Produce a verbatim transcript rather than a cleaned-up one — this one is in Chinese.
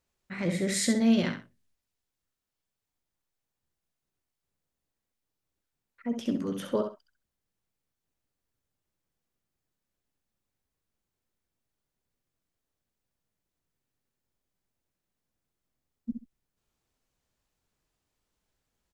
还是室内呀？还挺不错。